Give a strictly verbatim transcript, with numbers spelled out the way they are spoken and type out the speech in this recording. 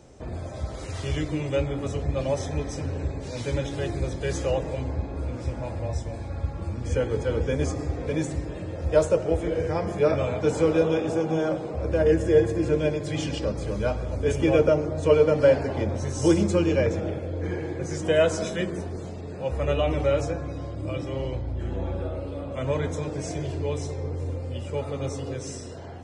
Die Lücken werden wir versuchen dann auszunutzen und dementsprechend das beste Outcome in diesem Kampf rausholen. Sehr gut, sehr gut. Dennis, Dennis erster Profikampf, ja, genau, ja. Das soll ja nur, ist ja nur, der elfte elfte ist ja nur eine Zwischenstation, ja. Das geht ja dann, soll ja dann weitergehen. Wohin soll die Reise gehen? Das ist der erste Schritt auf einer langen Reise. Also mein Horizont ist ziemlich groß. Ich hoffe, dass ich es